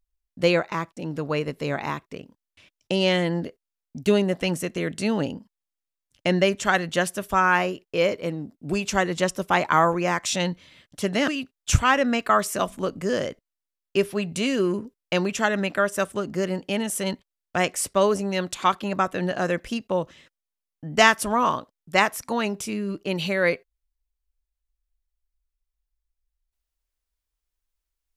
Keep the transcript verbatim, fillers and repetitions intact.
they are acting the way that they are acting and doing the things that they're doing. And they try to justify it, and we try to justify our reaction to them. We try to make ourselves look good. If we do, and we try to make ourselves look good and innocent by exposing them, talking about them to other people, that's wrong. That's going to inherit